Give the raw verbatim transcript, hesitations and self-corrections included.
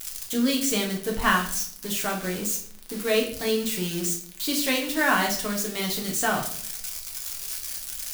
Julie examined the paths, the shrubberies, the great plane trees. She straightened her eyes towards the mansion itself.